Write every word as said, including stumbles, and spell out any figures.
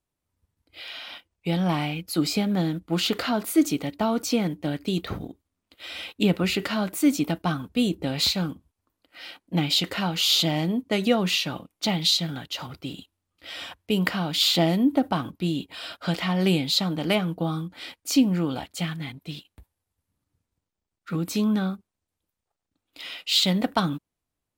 原来祖先们不是靠自己的刀剑得地土，也不是靠自己的膀臂得胜，乃是靠神的右手战胜了仇敌，并靠神的膀臂和他脸上的亮光进入了迦南地。如今呢，神的膀